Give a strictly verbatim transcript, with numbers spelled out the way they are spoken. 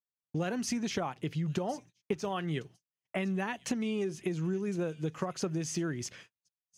Let him see the shot. If you don't, it's on you. And that to me is is really the the crux of this series.